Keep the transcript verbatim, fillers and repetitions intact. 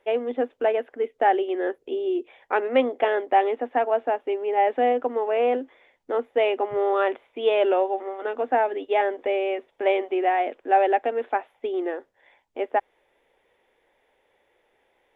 hay muchas playas cristalinas y a mí me encantan esas aguas así. Mira, eso es como ver, no sé, como al cielo, como una cosa brillante, espléndida. La verdad que me fascina esa.